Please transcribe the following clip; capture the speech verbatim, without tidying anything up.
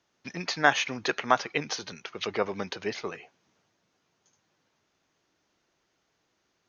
An international diplomatic incident with the government of Italy.